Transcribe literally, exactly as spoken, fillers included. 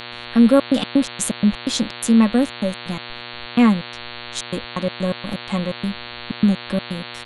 I'm growing anxious and impatient to see my birthplace again, and, she added low and tenderly, Mammoth Grave.